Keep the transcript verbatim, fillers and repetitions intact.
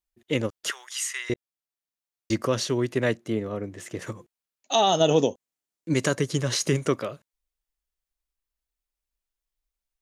への競技性軸足を置いてないっていうのはあるんですけど。ああ、なるほど。メタ的な視点とか